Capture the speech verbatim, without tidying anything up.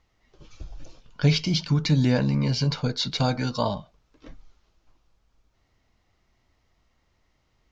Richtig gute Lehrlinge sind heutzutage rar.